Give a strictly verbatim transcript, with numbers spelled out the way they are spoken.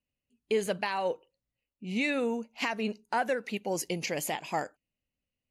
is about you having other people's interests at heart.